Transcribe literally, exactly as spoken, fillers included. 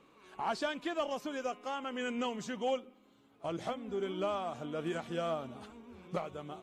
عشان كذا الرسول إذا قام من النوم شو يقول؟ الحمد لله الذي أحيانا بعدما